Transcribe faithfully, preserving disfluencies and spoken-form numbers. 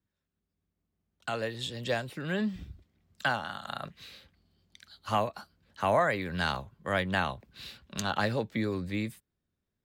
Uh, ladies and gentlemen, uh, how how are you now, right now? Uh, I hope you'll be